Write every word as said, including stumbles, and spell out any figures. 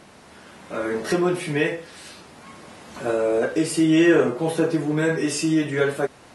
euh, une très bonne fumée. Euh, essayez, euh, constatez vous-même, essayez du alpha.